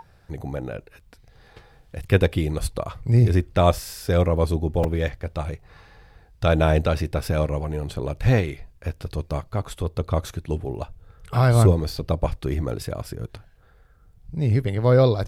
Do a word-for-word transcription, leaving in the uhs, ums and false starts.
niin kuin mennä, että et ketä kiinnostaa. Niin. Ja sitten taas seuraava sukupolvi ehkä tai, tai näin, tai sitä seuraava, niin on sellainen, että hei, että tota kaksituhattakaksikymmentäluvulla Aivan. Suomessa tapahtui ihmeellisiä asioita. Niin, hyvinkin voi olla.